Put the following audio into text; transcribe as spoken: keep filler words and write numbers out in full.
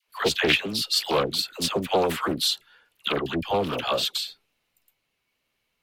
crustaceans, slugs, and some fallen fruits, notably palm nut husks.